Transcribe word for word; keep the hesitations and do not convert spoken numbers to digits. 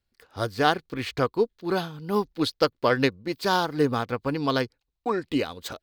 हजार पृष्ठको पुरानो पुस्तक पढ्ने विचारले मात्र पनि मलाई उल्टी आउँछ।